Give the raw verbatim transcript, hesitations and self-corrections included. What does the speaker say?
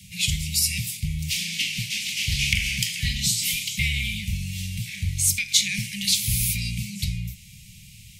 Extractive sieve. And just take a spatula and just fold